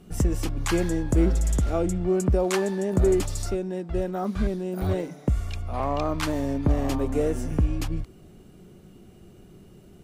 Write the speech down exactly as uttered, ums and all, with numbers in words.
Since the beginning, bitch. All you wouldn't the winning, bitch. Shitting it, then I'm hitting it. Oh man, man, I guess he be